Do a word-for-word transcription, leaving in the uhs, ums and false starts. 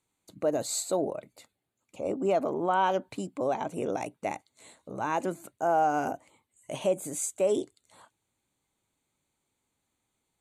but a sword. Okay, we have a lot of people out here like that. A lot of uh, heads of state,